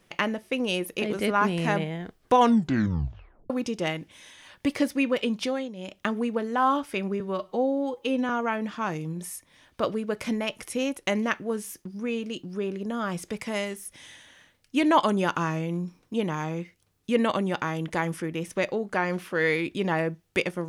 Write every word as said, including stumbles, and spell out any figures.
And the thing is, it they was like a it. bonding. We didn't, because we were enjoying it and we were laughing. We were all in our own homes, but we were connected. And that was really, really nice, because you're not on your own, you know, you're not on your own going through this. We're all going through, you know, a bit of a